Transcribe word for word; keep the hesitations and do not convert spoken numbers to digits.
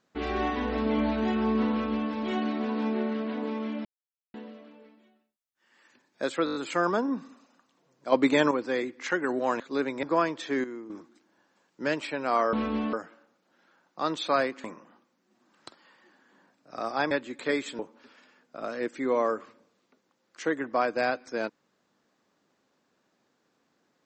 As for the sermon, I'll begin with a trigger warning. Living, I'm going to mention our on-site. Uh, I'm educational. Uh, if you are triggered by that, then